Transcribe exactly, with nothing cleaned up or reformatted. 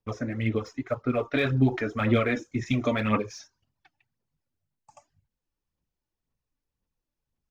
los enemigos y capturó tres buques mayores y cinco menores.